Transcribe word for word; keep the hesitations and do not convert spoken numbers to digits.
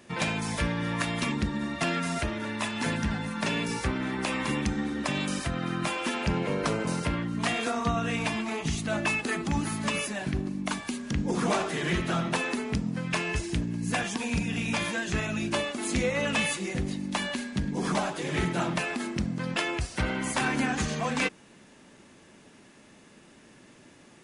Ne govorim ništa, prepusti se, uhvati ritam, zažmiri, zaželi cijeli svijet, uhvati ritam, sanjaš o nje.